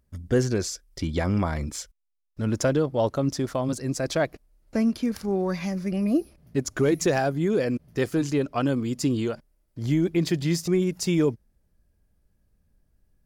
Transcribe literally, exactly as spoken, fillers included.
of business to young minds. Noluthando, welcome to Farmers Inside Track. Thank you for having me. It's great to have you and definitely an honor meeting you. You introduced me to your